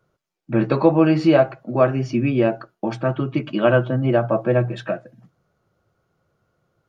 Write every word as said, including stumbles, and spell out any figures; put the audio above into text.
Bertoko poliziak, guardia zibilak, ostatutik igarotzen dira paperak eskatzen.